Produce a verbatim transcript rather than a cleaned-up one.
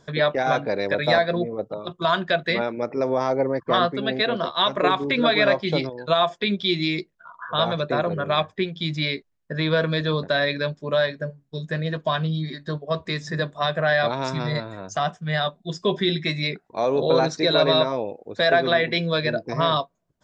अभी आप क्या प्लान करें, कर, या बताओ, अगर तुम वो ही बताओ। मतलब प्लान करते हैं। मैं मतलब वहां अगर मैं हाँ तो कैंपिंग मैं नहीं कह रहा कर हूँ ना, सकता, आप कोई राफ्टिंग दूसरा कोई वगैरह ऑप्शन कीजिए, हो। राफ्टिंग कीजिए। हाँ मैं बता रहा राफ्टिंग हूँ ना, करूंगा। राफ्टिंग कीजिए। रिवर में जो होता है एकदम पूरा एकदम, बोलते नहीं है, जो पानी जो बहुत तेज से जब भाग रहा है हाँ आप हाँ उसी हाँ में हाँ हाँ। साथ में, आप उसको फील कीजिए। और वो और उसके प्लास्टिक वाली अलावा आप नाव, उस पे जो पैराग्लाइडिंग वगैरह, घूमते हैं। हाँ